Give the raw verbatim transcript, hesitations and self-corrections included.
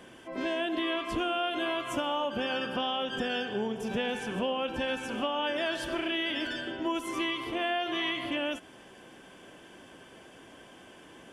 Wenn dir Töne zaubern walten und des Wortes Weihe spricht, muss sich herrliches